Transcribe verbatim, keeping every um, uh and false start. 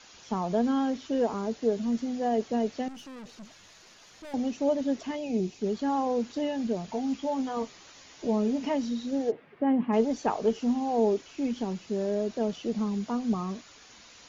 小的呢是儿子，他现在在詹氏上。我们说的是参与学校志愿者工作呢，我一开始是在孩子小的时候去小学的食堂帮忙，